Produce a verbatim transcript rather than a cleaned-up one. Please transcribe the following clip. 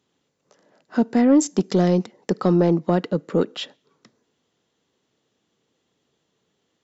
Her parents declined to comment what approach.